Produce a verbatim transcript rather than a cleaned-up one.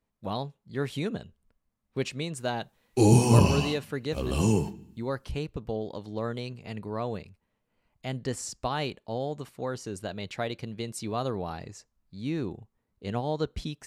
well, you're human, which means that oh, you are worthy of forgiveness. Hello. You are capable of learning and growing. And despite all the forces that may try to convince you otherwise, you, in all the peaks